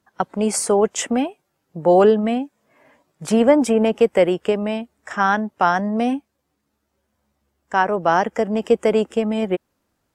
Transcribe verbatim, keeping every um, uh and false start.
अपनी सोच में, बोल में, जीवन जीने के तरीके में, खान पान में, कारोबार करने के तरीके में,